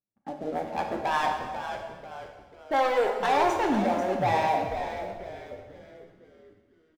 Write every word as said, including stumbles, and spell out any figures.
I think on top of that. So I also know that